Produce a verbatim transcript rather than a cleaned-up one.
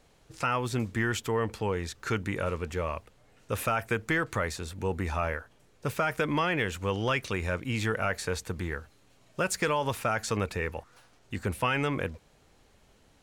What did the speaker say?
Thousand beer store employees could be out of a job. The fact that beer prices will be higher. The fact that minors will likely have easier access to beer. Let's get all the facts on the table. You can find them at